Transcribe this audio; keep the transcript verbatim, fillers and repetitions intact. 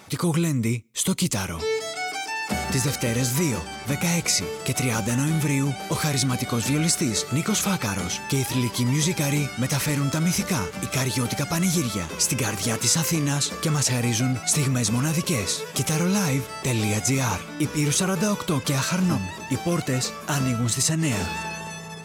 Τικογλέντι στο Κύτταρο. Τις Δευτέρες δύο, δεκαέξι και τριάντα Νοεμβρίου, ο χαρισματικός βιολιστής Νίκος Φάκαρος και οι θρυλικοί μιουζικαροί μεταφέρουν τα μυθικά Ικαριώτικα πανηγύρια στην καρδιά της Αθήνας και μας χαρίζουν στιγμές μοναδικές. κιτταρολάιβ τελεία τζι άρ. Υπήρου σαράντα οκτώ και Αχαρνών. Οι πόρτες ανοίγουν στις εννέα.